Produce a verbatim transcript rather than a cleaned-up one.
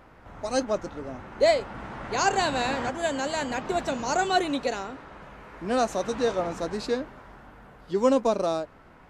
பறக்க பார்த்துட்டு இருக்கான். டேய் யாரா அவன்? நடுவில் நல்லா நட்டு வச்ச மரம் மாதிரி நிற்கிறான். என்னடா சத்தத்தையே காணும் சதீஷ்? இவனை பாடுறா,